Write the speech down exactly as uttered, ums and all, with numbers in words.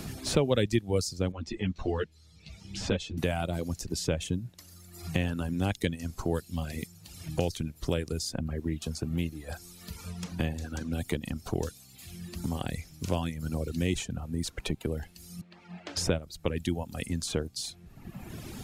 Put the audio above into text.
So what I did was is I went to import session data. I went to the session, and I'm not going to import my alternate playlists and my regions and media, and I'm not going to import my volume and automation on these particular setups, but I do want my inserts